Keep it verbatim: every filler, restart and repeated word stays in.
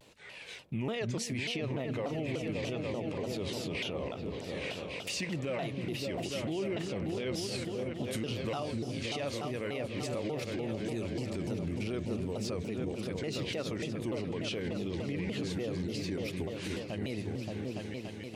Но это священная корова бюджетного процесса США. Всегда и все условия Конгресс утверждал. И сейчас вероятность того, что он утвердит этот бюджет на двадцатый год. Хотя сейчас очень тоже большая перемена связана с тем, что Америка